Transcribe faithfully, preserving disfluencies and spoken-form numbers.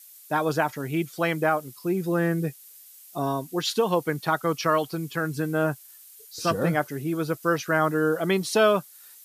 That was after he'd flamed out in Cleveland. Um, we're still hoping Taco Charlton turns into something sure. after he was a first rounder. I mean, so